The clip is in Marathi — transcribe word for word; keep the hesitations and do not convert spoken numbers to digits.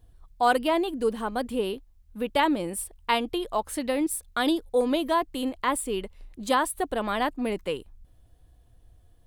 ऑरगॅनिक दुधामध्ये विटॅमिन्स, अँटिऑक्सिडंट्स आणि ओमेगा तीन ॲसिड जास्त प्रमाणात मिळते.